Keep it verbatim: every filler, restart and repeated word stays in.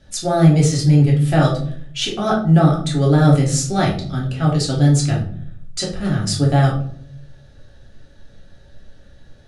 That's why Missus Mingott felt she ought not to allow this slight on Countess Olenska to pass without